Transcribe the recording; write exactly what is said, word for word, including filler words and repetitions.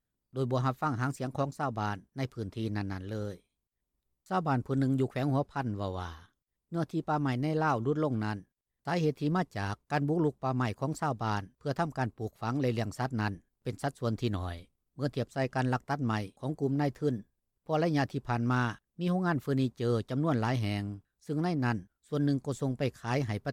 โดยบ่รับฟังหางเสียงของชาวบ้านในพื้นที่นั้นๆเลยชาวบ้านผู้หนึ่งอยู่แขวงหัวพันว่าว่าเนื้อที่ป่าไม้ในลาวลดลงนั้นสาเหตุที่มาจากการบุกรุกป่าไม้ของชาวบ้านเพื่อทำการปลูกฝังและเลี้ยงสัตว์นั้นเป็นสัดส่วนที่น้อยเมื่อเทียบใส่การลักตัดไม้ของกลุ่มนายทุนพอระยะที่ผ่านมามีโรงงานเฟอร์นิเจอร์จำนวนหลายแห่งซึ่งในนั้นส่วนหนึ่งก็ส่งไปขายให้ประ